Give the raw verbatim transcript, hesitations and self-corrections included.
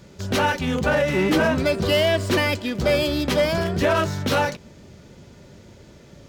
like you, baby. Just like you, baby. Just like